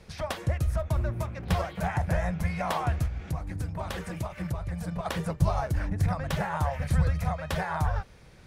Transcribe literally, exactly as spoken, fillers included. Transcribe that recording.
Strong, it's a motherfucking bloodbath and beyond. Buckets and buckets and fucking buckets and buckets of blood. It's coming down, it's really coming down.